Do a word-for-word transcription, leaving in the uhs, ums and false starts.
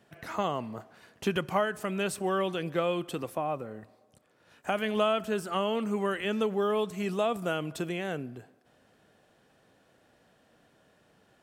come to depart from this world and go to the Father. Having loved his own who were in the world, he loved them to the end.